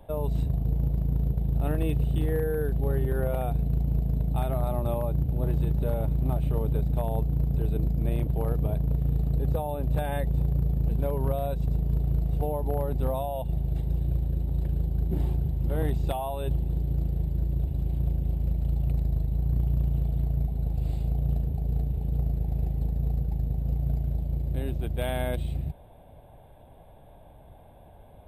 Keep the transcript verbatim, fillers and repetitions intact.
Underneath here, where you're, uh, I don't, I don't know, what is it? Uh, I'm not sure what that's called. There's a name for it, but it's all intact. There's no rust. Floorboards are all very solid. Here's the dash.